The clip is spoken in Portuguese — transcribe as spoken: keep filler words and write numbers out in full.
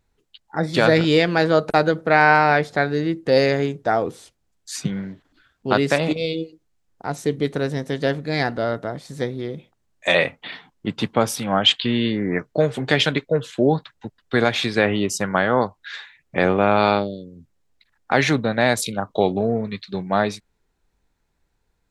A Que a, X R E é mais voltada para a estrada de terra e tal. sim, Por isso até que a C B trezentos deve ganhar da, da X R E. é. E tipo assim, eu acho que com em questão de conforto, p- pela X R E ser maior, ela ajuda, né, assim, na coluna e tudo mais.